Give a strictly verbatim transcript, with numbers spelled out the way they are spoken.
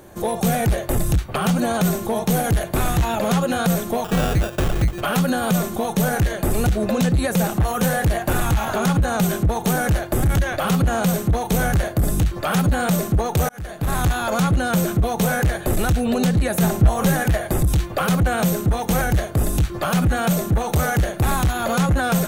Kokwete, mabna, kokwete, ah, mabna, kokwete, mabna, kokwete, nabu munatia sa order, ah, mabna, kokwete, mabna, kokwete, mabna, kokwete, ah, mabna, kokwete, nabu munatia sa order, mabna, kokwete, mabna, kokwete, ah, mabna.